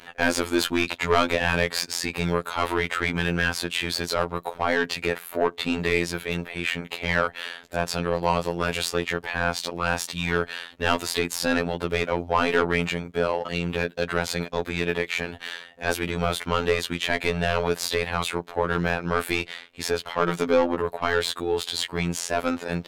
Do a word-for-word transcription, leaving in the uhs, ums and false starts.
As of this week, drug addicts seeking recovery treatment in Massachusetts are required to get fourteen days of inpatient care. That's under a law the legislature passed last year. Now the state Senate will debate a wider-ranging bill aimed at addressing opiate addiction. As we do most Mondays, we check in now with State House reporter Matt Murphy. He says part of the bill would require schools to screen seventh and